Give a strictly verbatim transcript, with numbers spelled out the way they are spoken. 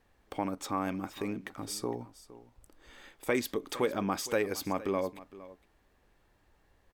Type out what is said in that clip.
Upon a time, I think I saw. Facebook, Twitter, my status, my blog.